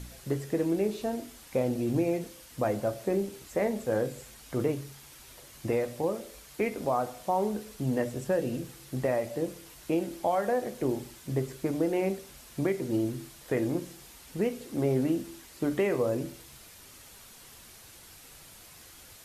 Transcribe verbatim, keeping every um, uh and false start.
discrimination can be made by the film censors today. Therefore, it was found necessary that in order to discriminate between films which may be suitable